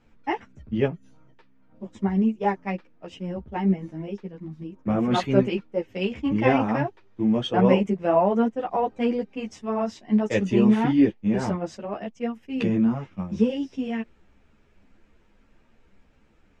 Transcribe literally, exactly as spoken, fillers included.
Echt? Ja. Volgens mij niet. Ja, kijk, als je heel klein bent, dan weet je dat nog niet. Maar vanaf misschien... dat ik tv ging ja, kijken, toen was er dan wel... weet ik wel dat er al Telekids was en dat R T L soort dingen. vier, ja. Dus dan was er al R T L vier. Kun je nagaan. Jeetje, ja.